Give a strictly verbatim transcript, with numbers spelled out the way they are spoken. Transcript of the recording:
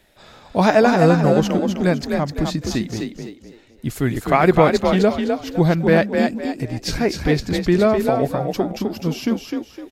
og har allerede norske udlandskampe på sit C V. Ifølge Kvartibolds kilder skulle han være en af de tre bedste spillere for årgang to tusind og syv